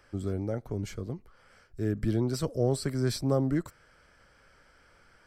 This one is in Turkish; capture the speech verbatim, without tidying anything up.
üzerinden konuşalım. Birincisi on sekiz yaşından büyük.